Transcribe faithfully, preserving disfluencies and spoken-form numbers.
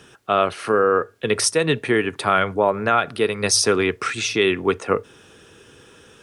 uh, for an extended period of time while not getting necessarily appreciated with her